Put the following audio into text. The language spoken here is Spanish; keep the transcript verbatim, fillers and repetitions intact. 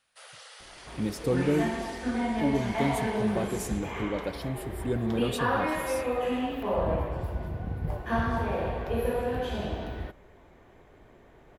En Stolberg hubo intensos combates en los que el batallón sufrió numerosas bajas.